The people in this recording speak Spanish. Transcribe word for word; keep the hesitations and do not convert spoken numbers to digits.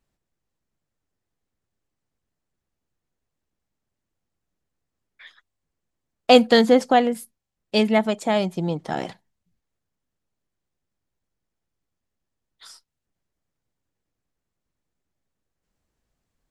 Entonces, ¿cuál es, es la fecha de vencimiento? A ver.